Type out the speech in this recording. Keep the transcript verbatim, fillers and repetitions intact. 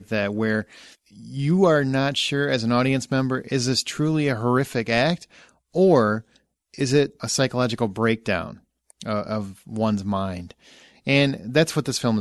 that where you are not sure as an audience member, is this truly a horrific act or is it a psychological breakdown uh, of one's mind? And that's what this film